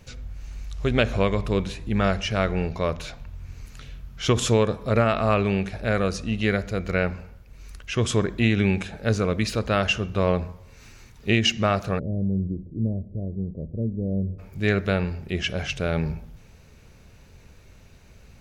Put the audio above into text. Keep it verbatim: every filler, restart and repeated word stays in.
hogy meghallgatod imádságunkat. Sokszor ráállunk erre az ígéretedre, sokszor élünk ezzel a biztatásoddal, és bátran elmondjuk imádságunkat reggel, délben és este.